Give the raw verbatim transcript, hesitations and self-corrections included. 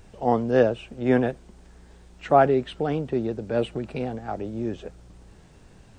on this unit, try to explain to you the best we can how to use it.